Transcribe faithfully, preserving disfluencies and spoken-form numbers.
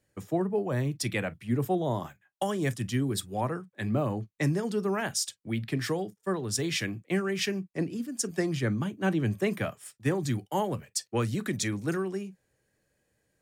affordable way to get a beautiful lawn. All you have to do is water and mow, and they'll do the rest. Weed control, fertilization, aeration, and even some things you might not even think of. They'll do all of it, while you can do literally